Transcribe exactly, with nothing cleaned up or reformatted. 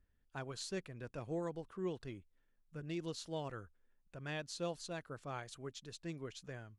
I was sickened at the horrible cruelty, the needless slaughter, the mad self-sacrifice which distinguished them.